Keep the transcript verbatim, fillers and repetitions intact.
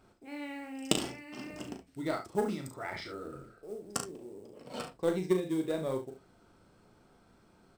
We got Podium Crasher. Clarky's going to do a demo.